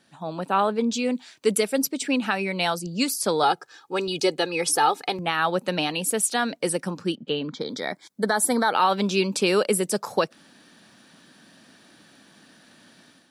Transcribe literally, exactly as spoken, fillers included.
home with Olive and June, the difference between how your nails used to look when you did them yourself and now with the Mani system is a complete game changer. The best thing about Olive and June too is it's a quick